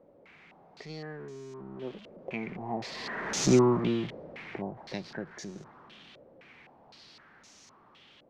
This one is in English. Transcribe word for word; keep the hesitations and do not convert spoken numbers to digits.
Clear can have U V protector too.